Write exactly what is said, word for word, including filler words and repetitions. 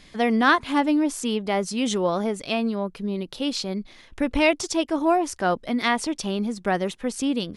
Rather not having received as usual his annual communication, prepared to take a horoscope and ascertain his brother's proceedings.